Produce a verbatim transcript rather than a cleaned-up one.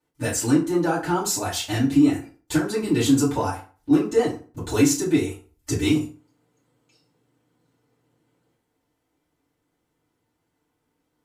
That's linkedin.com slash MPN. Terms and conditions apply. LinkedIn, the place to be, to be.